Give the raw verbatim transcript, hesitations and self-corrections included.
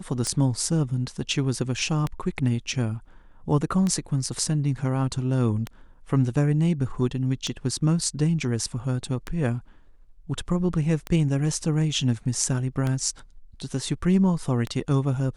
for the small servant that she was of a sharp, quick nature, or the consequence of sending her out alone from the very neighbourhood in which it was most dangerous for her to appear, would probably have been the restoration of Miss Sally Brass to the supreme authority over her